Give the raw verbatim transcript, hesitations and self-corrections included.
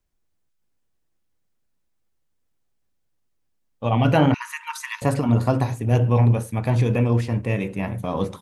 وعامة انا حسيت نفس الاحساس لما دخلت حاسبات برضه، بس ما كانش قدامي اوبشن تالت يعني، فقلت